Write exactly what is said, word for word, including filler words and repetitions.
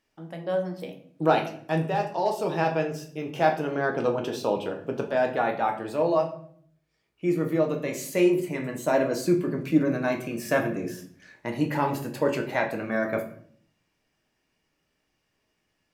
something, doesn't she? Right. And that also happens in Captain America the Winter Soldier with the bad guy, Doctor Zola. He's revealed that they saved him inside of a supercomputer in the nineteen seventies. And he comes to torture Captain America.